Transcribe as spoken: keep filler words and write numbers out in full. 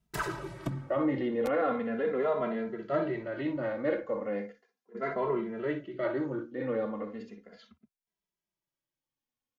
Trammiliini rajamine lennujaamani on küll Tallinna linna ja Merko projekt, kuid väga oluline lõik igal juhul lennujaama logistikas.